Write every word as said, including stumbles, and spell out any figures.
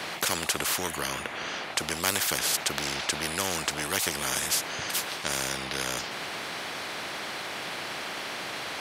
come to the foreground, to be manifest, to be to be known, to be recognized, and uh,